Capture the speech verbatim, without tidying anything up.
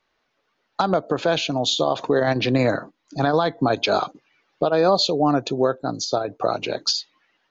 I'm a professional software engineer, and I liked my job, but I also wanted to work on side projects.